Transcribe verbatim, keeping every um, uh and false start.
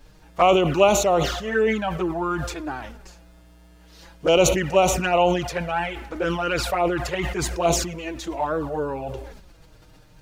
Father, bless our hearing of the word tonight. Let us be blessed not only tonight, but then let us, Father, take this blessing into our world.